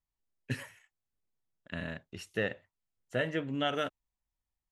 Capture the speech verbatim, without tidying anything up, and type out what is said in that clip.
Ee, işte sence bunlardan